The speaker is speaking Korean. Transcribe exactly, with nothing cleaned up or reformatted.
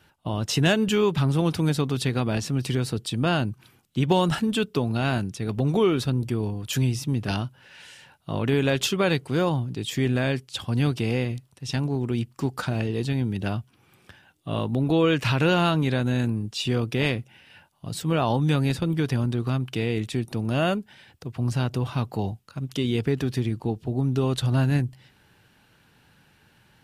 어, 지난주 방송을 통해서도 제가 말씀을 드렸었지만 이번 한 주 동안 제가 몽골 선교 중에 있습니다. 어, 월요일 날 출발했고요. 이제 주일 날 저녁에 다시 한국으로 입국할 예정입니다. 어, 몽골 다르항이라는 지역에 어, 스물아홉 명의 선교 대원들과 함께 일주일 동안 또 봉사도 하고 함께 예배도 드리고 복음도 전하는